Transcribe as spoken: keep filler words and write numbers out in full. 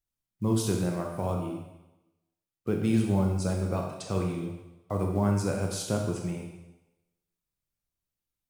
Most of them are foggy, but these ones I'm about to tell you are the ones that have stuck with me.